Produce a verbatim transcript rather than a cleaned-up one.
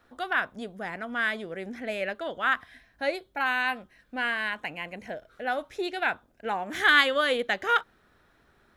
ก็แบบหยิบแหวนออกมาอยู่ริมทะเลแล้วก็บอกว่าเฮ้ยปรางมาแต่งงานกันเถอะแล้วพี่ก็แบบร้องไห้เว้ยแต่ก็